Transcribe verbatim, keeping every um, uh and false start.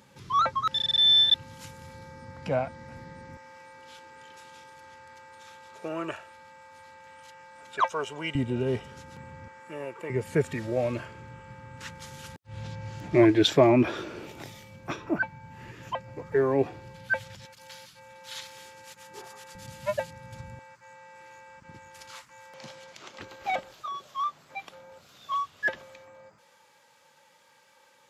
Got corn. It's the first weedy today. And I think a fifty-one. And I just found an arrow.